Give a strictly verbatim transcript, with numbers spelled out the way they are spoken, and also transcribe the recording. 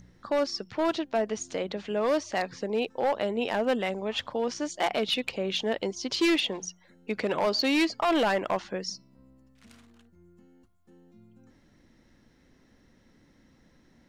course supported by the state of Lower Saxony or any other language courses at educational institutions. You can also use online offers.